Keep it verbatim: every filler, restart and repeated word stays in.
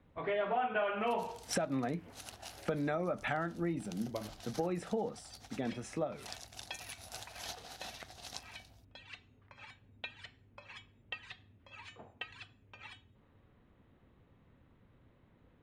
Okay, Amanda, no. Suddenly, for no apparent reason, the boy's horse began to slow.